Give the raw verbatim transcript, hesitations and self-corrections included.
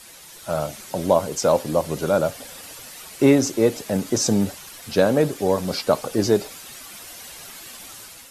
uh, Allah itself, Allah wa Jalala, is it an ism jamid or mushtaq? Is it